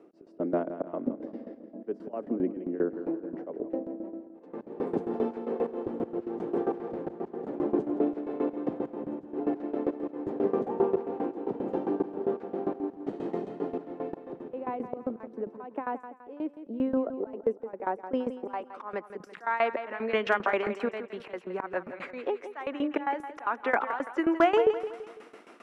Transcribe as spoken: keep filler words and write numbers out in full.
system that um, if it's flawed from the beginning, you're, you're in trouble. Hey guys, welcome back to the podcast. If you like this podcast, please like, comment, subscribe, and I'm going to jump right into it because we have a very exciting guest, Doctor Austin Lake.